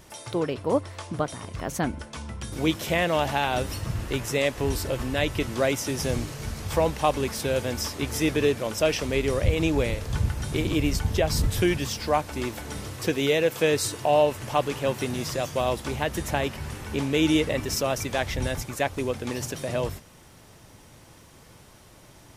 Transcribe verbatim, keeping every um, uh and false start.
तोडेको बताएका छन्। We cannot have examples of naked racism from public servants exhibited on social media or anywhere. It is just too destructive to the edifice of public health in New South Wales. We had to take immediate and decisive action. That's exactly what the Minister for Health